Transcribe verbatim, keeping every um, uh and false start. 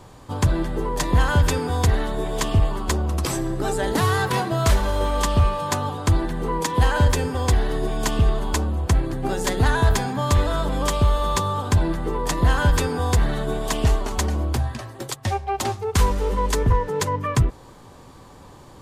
I love you more, cause I love you more. Love you more, cause I love you more. I love you more.